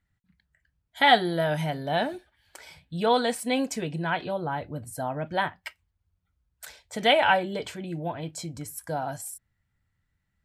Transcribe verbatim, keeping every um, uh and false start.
Hello, hello. You're listening to Ignite Your Light with Zara Black. Today, I literally wanted to discuss